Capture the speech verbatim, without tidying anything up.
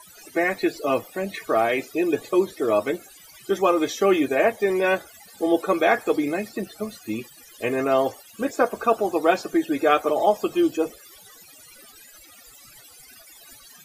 batches of French fries in the toaster oven. Just wanted to show you that, and uh, when we'll come back, they'll be nice and toasty. And then I'll mix up a couple of the recipes we got, but I'll also do just